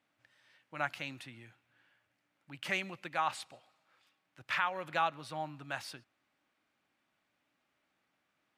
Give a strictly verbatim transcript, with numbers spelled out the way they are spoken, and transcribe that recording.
when I came to you. We came with the gospel. The power of God was on the message.